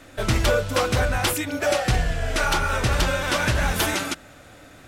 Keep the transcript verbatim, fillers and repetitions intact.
Mtoto akana sindo